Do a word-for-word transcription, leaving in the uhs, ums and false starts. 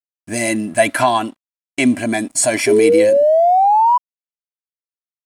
then they can't implement social media